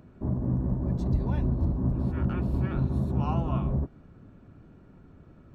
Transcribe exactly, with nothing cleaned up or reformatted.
What you doing? A swallow.